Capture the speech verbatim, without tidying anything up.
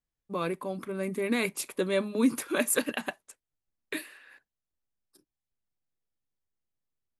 Bora e compra na internet, que também é muito mais barato.